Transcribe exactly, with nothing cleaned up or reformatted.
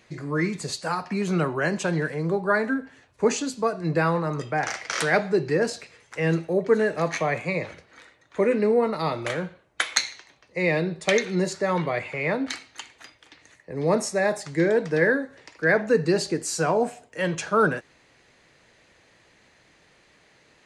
Agree to stop using a wrench on your angle grinder, push this button down on the back, grab the disc, and open it up by hand. Put a new one on there, and tighten this down by hand. And once that's good there, grab the disc itself and turn it.